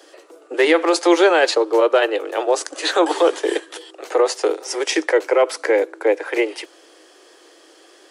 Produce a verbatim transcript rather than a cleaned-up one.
Да я просто уже начал голодание, у меня мозг не работает. Просто звучит как рабская какая-то хрень, типа.